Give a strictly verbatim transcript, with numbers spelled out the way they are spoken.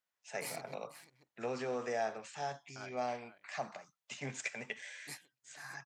最後あの、路上であの、サーティワン乾杯っていうんすかね。サー